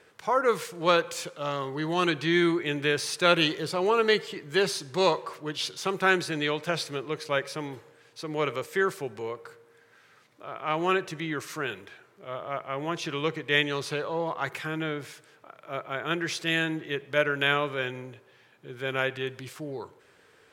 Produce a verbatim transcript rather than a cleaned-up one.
Part of what uh, we want to do in this study is I want to make this book, which sometimes in the Old Testament looks like some somewhat of a fearful book, uh, I want it to be your friend. Uh, I, I want you to look at Daniel and say, oh, I kind of, I, I understand it better now than, than I did before.